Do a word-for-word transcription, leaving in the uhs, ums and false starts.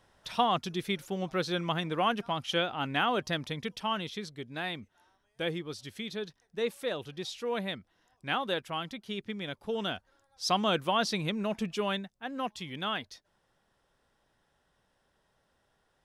hard to defeat former President Mahinda Rajapaksa are now attempting to tarnish his good name. Though he was defeated, they failed to destroy him. Now they're trying to keep him in a corner. Some are advising him not to join and not to unite.